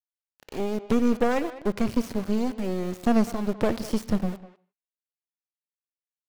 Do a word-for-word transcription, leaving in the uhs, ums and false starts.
et bénévole au Café Sourire et Saint-Vincent de Paul de Sisteron.